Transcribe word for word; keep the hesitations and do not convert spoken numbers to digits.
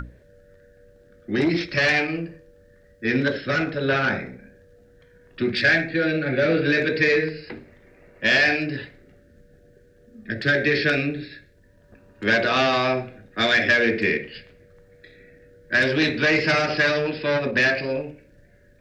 We stand in the front line to champion those liberties and traditions that are our heritage. As we brace ourselves for the battle